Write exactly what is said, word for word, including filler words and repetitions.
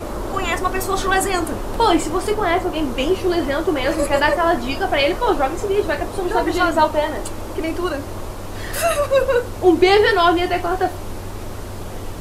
Conhece uma pessoa chulezenta. Pô, e se você conhece alguém bem chulezento mesmo, quer dar aquela dica pra ele, pô, joga esse vídeo, vai que a pessoa não sabe higienizar o pé, né? Que nem tu, né? Um beijo enorme e até quarta-feira.